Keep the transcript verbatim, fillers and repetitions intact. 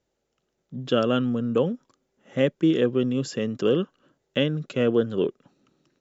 Jalan Mendong Happy Avenue Central and Cavan Road